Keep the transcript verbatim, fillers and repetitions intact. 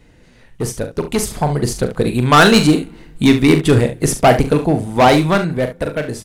Disturb, तो किस form में डिस्टर्ब करेगी? मान लीजिए ये वेव जो है इस पार्टिकल को वाई वन वेक्टर का